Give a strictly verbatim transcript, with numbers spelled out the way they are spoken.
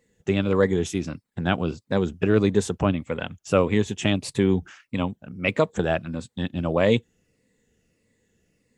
at the end of the regular season. And that was, that was bitterly disappointing for them. So here's a chance to, you know, make up for that in a, in a way.